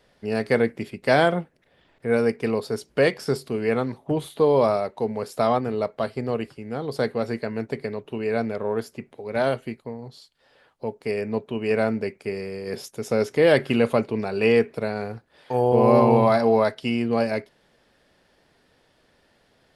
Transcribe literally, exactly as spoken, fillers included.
Tenía que rectificar. Era de que los specs estuvieran justo a como estaban en la página original. O sea, que básicamente que no tuvieran errores tipográficos. O que no tuvieran de que, este, ¿sabes qué? Aquí le falta una letra. O, o, Oh, o aquí no hay,